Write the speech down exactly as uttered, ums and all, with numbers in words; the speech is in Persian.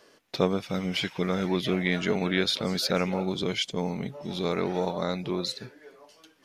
تا بفهمیم چه کلاه بزرگی این جمهوری اسلامی سر ما گذاشته و میگذاره واقعا دزده.